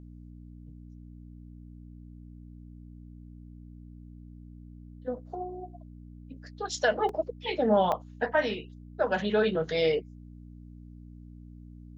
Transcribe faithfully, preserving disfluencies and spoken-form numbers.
旅行行くとしたら、まあ、国内でも、やっぱり、人が広いので、